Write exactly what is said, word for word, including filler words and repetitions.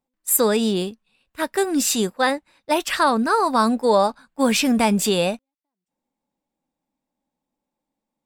所以他更喜欢来吵闹王国过圣诞节。